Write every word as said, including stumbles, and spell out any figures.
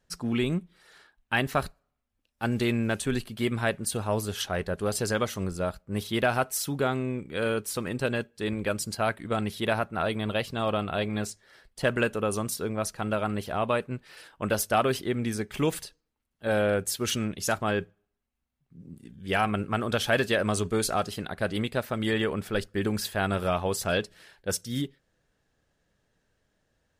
Schooling einfach an den natürlich Gegebenheiten zu Hause scheitert. Du hast ja selber schon gesagt, nicht jeder hat Zugang äh, zum Internet den ganzen Tag über, nicht jeder hat einen eigenen Rechner oder ein eigenes Tablet oder sonst irgendwas, kann daran nicht arbeiten. Und dass dadurch eben diese Kluft äh, zwischen, ich sag mal, ja, man, man unterscheidet ja immer so bösartig in Akademikerfamilie und vielleicht bildungsfernerer Haushalt, dass die